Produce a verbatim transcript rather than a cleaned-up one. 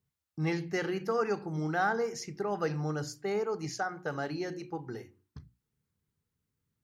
Nel territorio comunale si trova il monastero di Santa Maria di Poblet.